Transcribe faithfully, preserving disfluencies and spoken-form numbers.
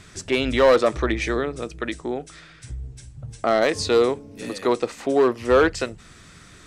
It's gained yards, I'm pretty sure. That's pretty cool. Alright, so let's go with the four verts and